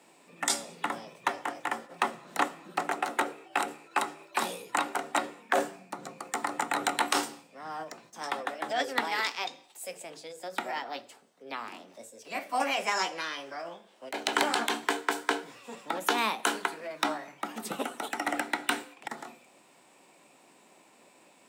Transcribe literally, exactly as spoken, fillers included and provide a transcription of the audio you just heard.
Those were not at six inches. Those were at like nine. This is your forehead's at like nine, bro. What? What's that?